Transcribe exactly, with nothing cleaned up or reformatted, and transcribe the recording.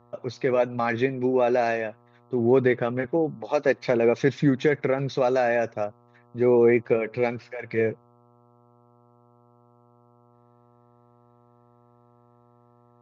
उसके बाद मार्जिन बू वाला आया, तो वो देखा, मेरे को बहुत अच्छा लगा। फिर फ्यूचर ट्रंक्स वाला आया था, जो एक ट्रंक्स करके।